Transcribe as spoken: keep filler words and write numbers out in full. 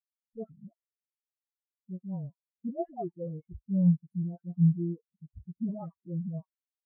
그래서 그래서 이제 보통 제가 뭔지 제가 할게요.